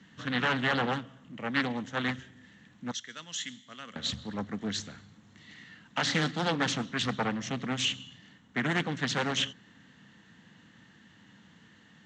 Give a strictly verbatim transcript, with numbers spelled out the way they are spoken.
General de Álava, Ramiro González, nos quedamos sin palabras por la propuesta. Ha sido toda una sorpresa para nosotros, pero he de confesaros